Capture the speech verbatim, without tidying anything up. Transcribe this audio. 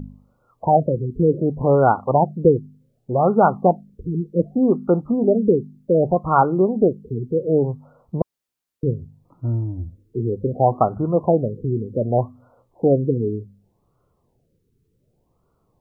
ใครแต่ในเธอคือเธออะรักเด็กแล้วอยากจะทำอาชีพเป็นพี่เลี้ยงเด็กแต่สถานเลี้ยงเด็กถือตัวเองไม่อืมโอ้โหเป็นความฝันที่ไม่ค่อยหนังทีเหมือนกันเนาะส่วนใหญ่